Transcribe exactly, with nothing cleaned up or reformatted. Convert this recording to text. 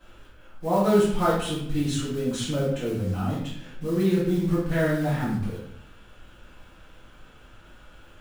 While those pipes of peace were being smoked overnight, Marie had been preparing the hamper.